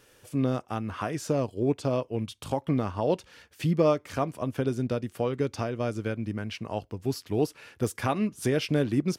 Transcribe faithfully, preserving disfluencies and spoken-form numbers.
an heißer, roter und trockener Haut. Fieber, Krampfanfälle sind da die Folge. Teilweise werden die Menschen auch bewusstlos. Das kann sehr schnell lebensbedrohlich